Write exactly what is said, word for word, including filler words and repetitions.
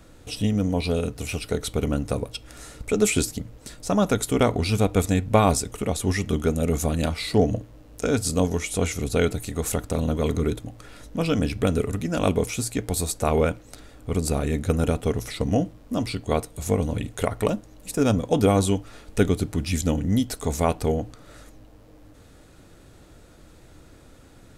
Zacznijmy może troszeczkę eksperymentować. Przede wszystkim, sama tekstura używa pewnej bazy, która służy do generowania szumu. To jest znowuż coś w rodzaju takiego fraktalnego algorytmu. Możemy mieć Blender Original albo wszystkie pozostałe rodzaje generatorów szumu, na przykład Voronoi Crackle, i wtedy mamy od razu tego typu dziwną, nitkowatą